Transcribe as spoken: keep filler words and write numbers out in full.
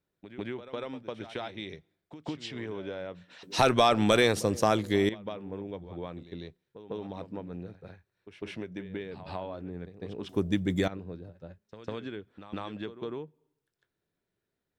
मुझे परम पद चाहिए, कुछ भी हो जाए। अब हर बार मरे हैं संसार के, एक बार मरूंगा भगवान के लिए, तो महात्मा बन जाता है। उसमें दिव्य भाव आने लगते हैं, उसको दिव्य ज्ञान हो जाता है। समझ रहे हो? नाम जप करो,